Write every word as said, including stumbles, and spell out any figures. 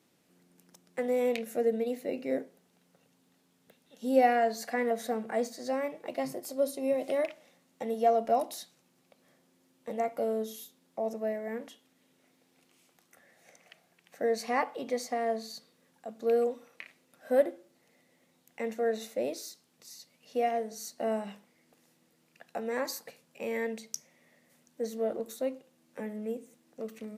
And then for the minifigure, he has kind of some ice design, I guess that's supposed to be right there, and a yellow belt. And that goes all the way around. For his hat, he just has a blue hood. And for his face, he has uh, a mask, and this is what it looks like underneath. It looks from